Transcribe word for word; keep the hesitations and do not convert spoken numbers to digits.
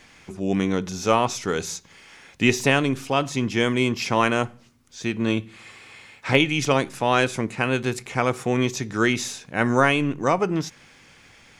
warming are disastrous. The astounding floods in Germany and China, Sydney, Hades-like fires from Canada to California to Greece, and rain rather than